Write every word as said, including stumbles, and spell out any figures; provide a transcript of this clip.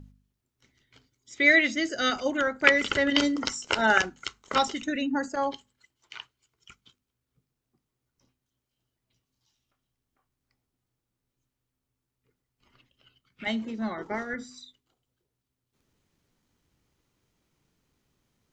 Spirit, is this uh, older Aquarius feminine uh, prostituting herself? Main female reverse.